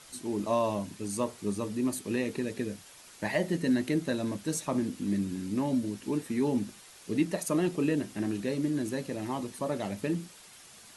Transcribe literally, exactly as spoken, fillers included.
مسؤول، اه بالظبط بالظبط، دي مسؤوليه كده كده. فحته انك انت لما بتصحى من من النوم وتقول في يوم، ودي بتحصل لنا كلنا، انا مش جاي مني اذاكر، انا هقعد اتفرج على فيلم.